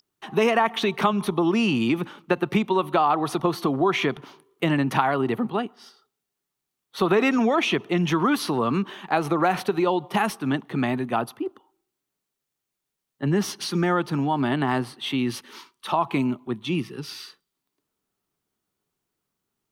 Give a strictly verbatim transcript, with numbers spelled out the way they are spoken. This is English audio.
They had actually come to believe that the people of God were supposed to worship in an entirely different place. So they didn't worship in Jerusalem as the rest of the Old Testament commanded God's people. And this Samaritan woman, as she's talking with Jesus,